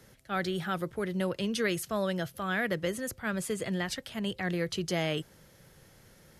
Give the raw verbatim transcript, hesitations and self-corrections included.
Gardaí have reported no injuries following a fire at a business premises in Letterkenny earlier today.